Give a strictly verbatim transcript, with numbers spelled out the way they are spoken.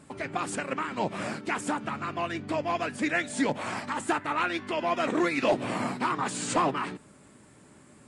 Que pasa, hermano, que a Satanás no le incomoda el silencio, a Satanás le incomoda el ruido. Amasoma.